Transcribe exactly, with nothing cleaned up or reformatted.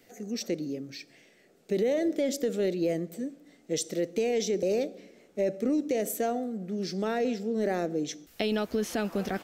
que gostaríamos. Perante esta variante, a estratégia é a proteção dos mais vulneráveis. A inoculação contra a